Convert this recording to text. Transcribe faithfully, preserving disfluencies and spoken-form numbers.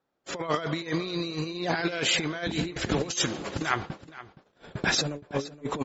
فرغ بيمينه على شماله في الغسل. نعم نعم. أحسن الله إليكم.